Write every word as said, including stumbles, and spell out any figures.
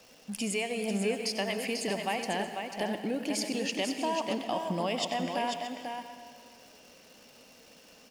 die Serie hier mögt, dann empfehlt sie doch weiter, damit möglichst viele Stempler und auch Neustempler